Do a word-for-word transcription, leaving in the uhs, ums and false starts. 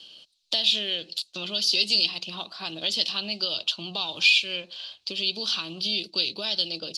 但是怎么说，雪景也还挺好看的，而且它那个城堡是就是一部韩剧鬼怪的那个